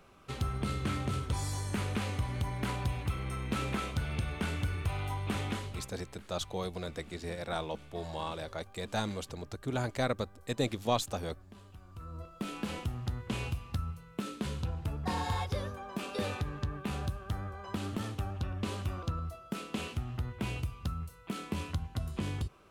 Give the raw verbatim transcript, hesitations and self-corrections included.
Mistä sitten taas Koivunen teki siihen erään loppuun maalia ja kaikkea tämmöistä, mutta kyllähän Kärpät etenkin vastahyök...